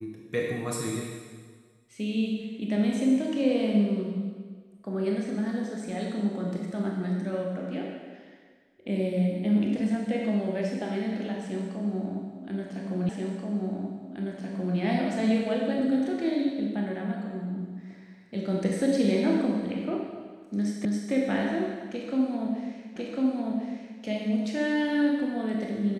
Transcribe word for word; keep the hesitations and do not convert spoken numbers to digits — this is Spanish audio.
ver cómo va a vivir. Sí, y también siento que, mm, como yéndose más a lo social, como contexto más nuestro propio, eh, es muy interesante como verse también en relación como a nuestra comunicación, como a nuestras comunidades. O sea, yo igual pues, encuentro que el, el panorama, como el contexto chileno es complejo. No sé, no sé si te pasa, que es como que, es como, que hay mucha como determinación